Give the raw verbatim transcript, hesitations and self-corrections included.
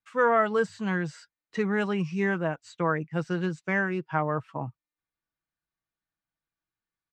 for our listeners to really hear that story because it is very powerful.